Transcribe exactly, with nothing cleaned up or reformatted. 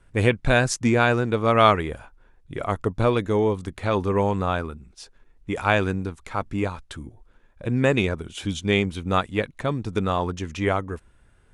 They had passed the island of Araria, the archipelago of the Calderon Islands, the island of Capiatu, and many others whose names have not yet come to the knowledge of geographers.